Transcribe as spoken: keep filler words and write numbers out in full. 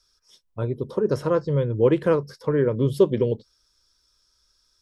아, 이게 또 털이 다 사라지면 머리카락 털이랑 눈썹 이런 것도